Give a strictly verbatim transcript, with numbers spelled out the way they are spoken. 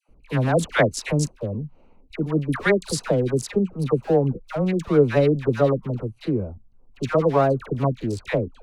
In an abstract sense, then, it would be correct to say that symptoms are formed only to evade development of fear, which otherwise could not be escaped.